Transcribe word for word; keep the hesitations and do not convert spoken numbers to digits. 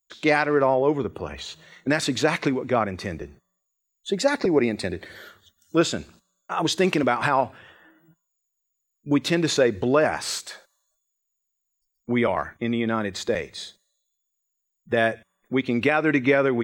scatter it all over the place. And that's exactly what God intended. It's exactly what He intended. Listen, I was thinking about how we tend to say blessed we are in the United States. That we can gather together, we